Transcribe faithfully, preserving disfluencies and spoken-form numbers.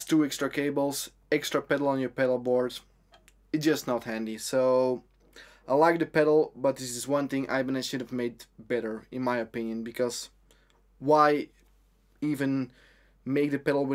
two extra cables, extra pedal on your pedal boards. It's just not handy. So I like the pedal, but this is one thing Ibanez should have made better, in my opinion, because why even make the pedal with